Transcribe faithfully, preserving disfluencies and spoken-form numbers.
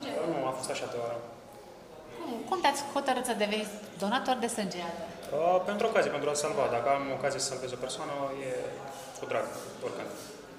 Nu, a fost așa teoară. Cum, cum te-ați hotărât să deveniți donator de sânge? Uh, pentru ocazie, pentru a salva. Dacă am ocazie să salvez o persoană, e cu drag, oricând.